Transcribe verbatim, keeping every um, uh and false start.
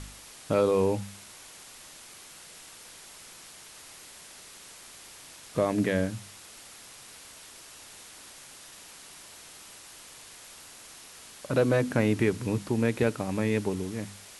Hello. काम क्या है? अरे मैं कहीं पे भी हूँ, तुम्हें क्या काम है ये बोलोगे?